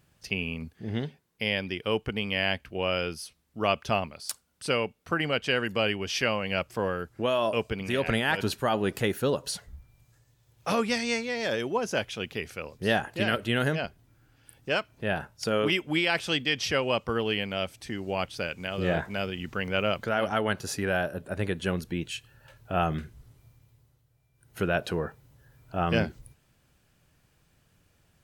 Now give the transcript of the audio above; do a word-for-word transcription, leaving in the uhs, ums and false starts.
mm-hmm. and the opening act was Rob Thomas. So pretty much everybody was showing up for well, opening the act, opening act was probably Kay Phillips. Oh, yeah, yeah, yeah, yeah. It was actually Kay Phillips. Yeah. Do, yeah. You know, do you know him? Yeah. Yep. Yeah. So we we actually did show up early enough to watch that. Now that yeah. now that you bring that up, because I, I went to see that I think at Jones Beach, um, for that tour. Um, yeah.